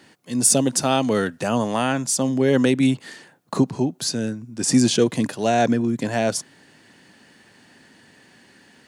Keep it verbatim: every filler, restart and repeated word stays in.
in the summertime or down the line somewhere, maybe Coop Hoops and the Caesar Show can collab. Maybe we can have